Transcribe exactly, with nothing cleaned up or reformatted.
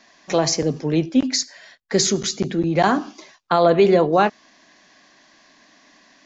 classe de polítics que substituirà a la vella guàrdia.